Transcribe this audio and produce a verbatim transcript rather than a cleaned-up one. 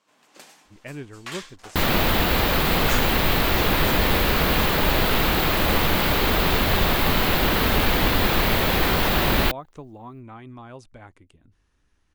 The editor looked at the walked the long nine miles back again.